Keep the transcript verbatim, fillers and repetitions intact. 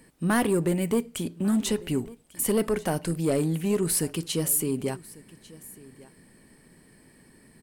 Mario Benedetti non c'è più, se l'è portato via il virus che ci assedia.